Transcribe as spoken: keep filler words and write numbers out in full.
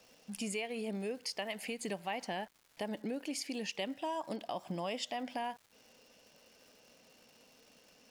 die Serie hier mögt, dann empfehlt sie doch weiter, damit möglichst viele Stempler und auch Neustempler